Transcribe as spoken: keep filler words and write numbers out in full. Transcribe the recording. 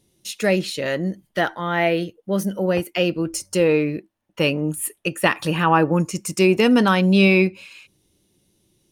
frustration that I wasn't always able to do things exactly how I wanted to do them. And I knew